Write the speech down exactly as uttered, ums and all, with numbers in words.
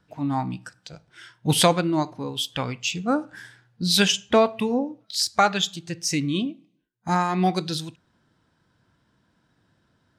икономиката. Особено ако е устойчива, защото спадащите цени а, могат да звучат